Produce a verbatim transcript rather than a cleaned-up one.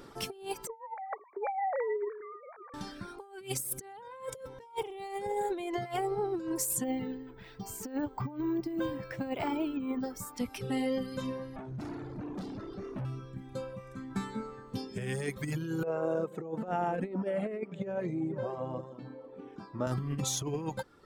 hvite. Og visste du bare min lengsel, så kom du hver eneste kveld. Jeg ville fra være meg hjemme, men så